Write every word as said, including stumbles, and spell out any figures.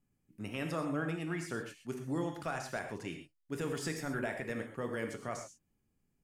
in hands-on learning and research with world-class faculty. With over six hundred academic programs across